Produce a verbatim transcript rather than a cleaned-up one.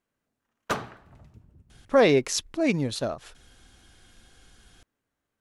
Pray explain yourself.